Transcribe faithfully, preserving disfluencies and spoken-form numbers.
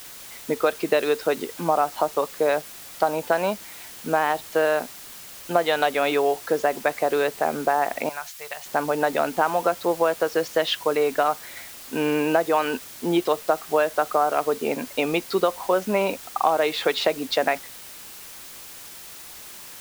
mikor kiderült, hogy maradhatok tanítani, mert nagyon-nagyon jó közegbe kerültem be. Én azt éreztem, hogy nagyon támogató volt az összes kolléga, nagyon nyitottak voltak arra, hogy én, én mit tudok hozni, arra is, hogy segítsenek